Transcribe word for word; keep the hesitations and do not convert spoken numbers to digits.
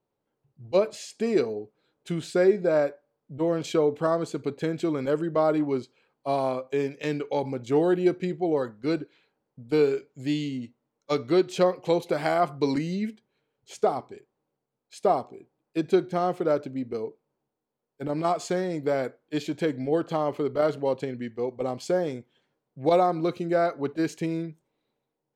But still, to say that Doran showed promise and potential and everybody was, uh, and, and a majority of people or a good, the, the, a good chunk, close to half believed, stop it. Stop it. It took time for that to be built. And I'm not saying that it should take more time for the basketball team to be built, but I'm saying what I'm looking at with this team,